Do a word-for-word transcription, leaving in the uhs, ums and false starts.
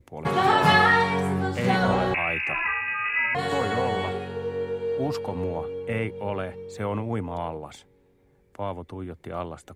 Puolesta. Ei ole aita. Voi olla. Usko mua, ei ole. Se on uima-allas. Paavo tuijotti allasta